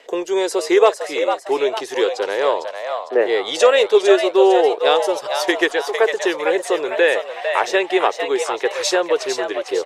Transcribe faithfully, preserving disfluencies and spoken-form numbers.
공중에서 세 바퀴 도는 기술이었잖아요. 네. 예, 이전의 인터뷰에서도 양학선 선수에게 제가 똑같은 질문을 했었는데 아시안게임 앞두고 있으니까 다시 한번 질문 드릴게요.